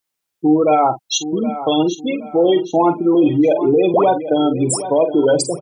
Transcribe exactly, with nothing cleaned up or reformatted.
Por a steampunk foi com a trilogia Leviathan de Scott Westerfeld.